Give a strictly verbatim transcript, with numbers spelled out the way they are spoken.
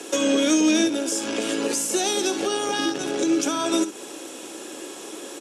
We're winners. They say that we're out of control.